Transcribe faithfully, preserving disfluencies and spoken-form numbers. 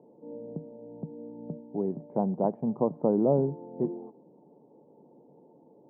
With transaction costs so low, it's